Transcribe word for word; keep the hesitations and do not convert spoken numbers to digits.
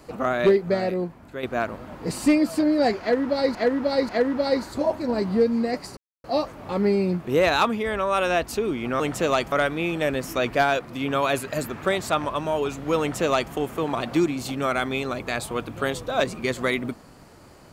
Right. Great battle. Right. Great battle. It seems to me like everybody's, everybody's, everybody's talking like you're next up. I mean. Yeah, I'm hearing a lot of that too. You know, willing to like what I mean, and it's like I, you know, as as the Prince, I'm I'm always willing to like fulfill my duties. You know what I mean? Like that's what the Prince does. He gets ready to be.